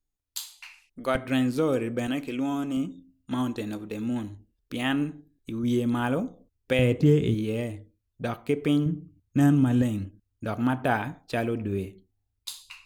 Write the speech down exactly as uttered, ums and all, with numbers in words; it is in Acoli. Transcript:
Got Rwenzori bene kilwongo ni Mountain of the Moon pien i wiye malo pe tye iye dok ki piny nen maleng dok matar calo dwe.